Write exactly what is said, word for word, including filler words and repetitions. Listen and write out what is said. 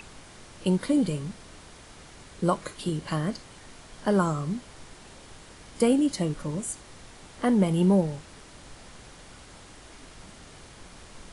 including lock keypad, alarm, daily totals, and many more.